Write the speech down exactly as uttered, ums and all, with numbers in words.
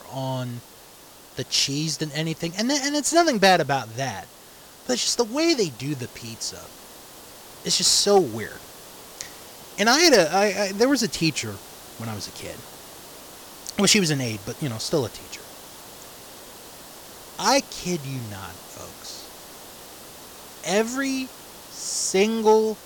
on the cheese than anything. And, th and it's nothing bad about that. But it's just the way they do the pizza. It's just so weird. And I had a... I, I, there was a teacher when I was a kid. Well, she was an aide, but, you know, still a teacher. I kid you not, folks. Every single